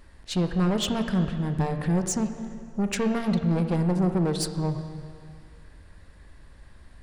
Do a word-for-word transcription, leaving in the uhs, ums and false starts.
She acknowledged my compliment by a curtsy, which reminded me again of the village school.